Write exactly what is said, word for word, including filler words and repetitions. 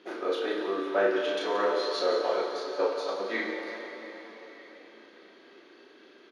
those people who've made the tutorials, so I hope this has helped some of you.